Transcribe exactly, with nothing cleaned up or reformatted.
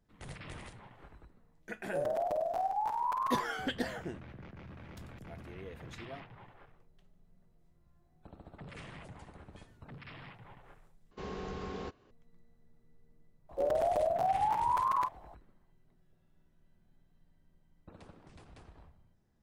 Artillería defensiva.